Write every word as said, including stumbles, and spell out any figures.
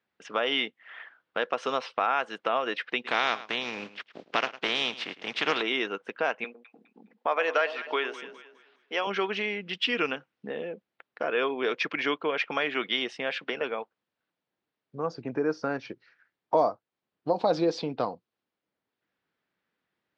Você vai, vai passando as fases e tal, daí, tipo, tem carro, tem, tipo, parapente, tem tirolesa, tem, cara, tem uma variedade de coisas, assim. E é um jogo de, de tiro, né? É, cara, é o, é o tipo de jogo que eu acho que eu mais joguei, assim, eu acho bem legal. Nossa, que interessante. Ó, vamos fazer assim, então.